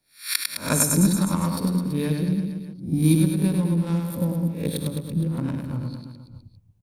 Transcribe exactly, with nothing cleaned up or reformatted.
Als Unterarten werden neben der Nominalform etwa vier anerkannt.